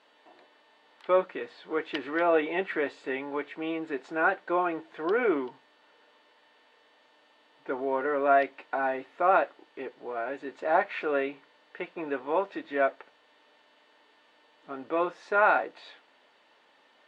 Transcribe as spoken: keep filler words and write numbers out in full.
focus, which is really interesting, which means it's not going through the water like I thought it was. It's actually picking the voltage up on both sides.